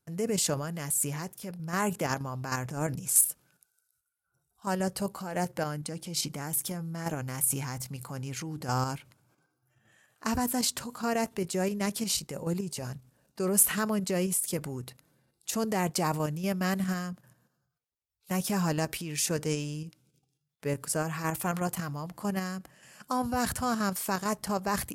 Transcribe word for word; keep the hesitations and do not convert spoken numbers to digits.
ده به شما نصیحت که مرگ درمان بردار نیست. حالا تو کارت به آنجا کشیده است که مرا نصیحت می کنی رودار. عوضش تو کارت به جایی نکشیده اولی جان. درست همان جایی است که بود. چون در جوانی من هم نه که حالا پیر شده ای. بگذار حرفم را تمام کنم. آن وقت ها هم فقط تا وقتی